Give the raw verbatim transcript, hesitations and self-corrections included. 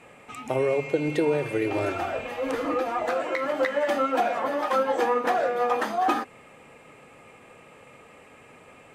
are open to everyone.